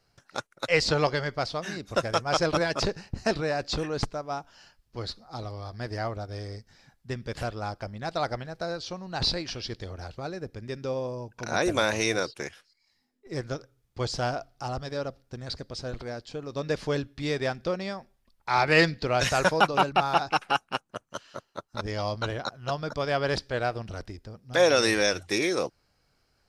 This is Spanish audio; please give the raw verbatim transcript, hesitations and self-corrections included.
Eso es lo que me pasó a mí, porque además el Riachuelo, el Riachuelo estaba pues a la media hora de, de empezar la caminata. La caminata son unas seis o siete horas, ¿vale? Dependiendo cómo Ah, te la tomes. imagínate. Entonces, pues a, a la media hora tenías que pasar el Riachuelo. ¿Dónde fue el pie de Antonio? Adentro, hasta el fondo del mar. Digo, hombre, no me podía haber esperado un ratito. No me Pero podía haber esperado. divertido.